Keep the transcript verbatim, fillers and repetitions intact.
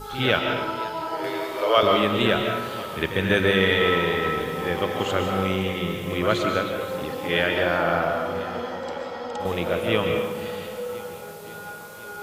global hoy en día depende de, de dos cosas muy, muy básicas, y es que haya comunicación